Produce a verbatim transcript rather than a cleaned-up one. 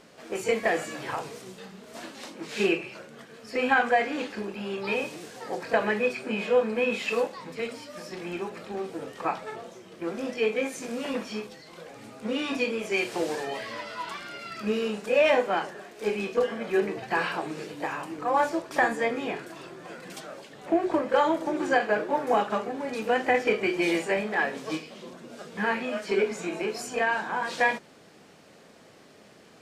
esentazi yawo ukebe so ihangari turine okutamanye kwijo meisho cyo kituzibiro kutunguka yo nigedesi nyingi nyingi nizetorora nindeba ebito kubijoni bitaha mu bitaha kawazo ku Tanzania kunkurgaho kunguzagarwa mwaka gumwe nibatashetegereza inabigi nta hikire bizimbe bya